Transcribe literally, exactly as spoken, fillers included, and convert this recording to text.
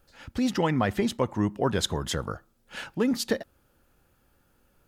Please join my Facebook group or Discord server. Links to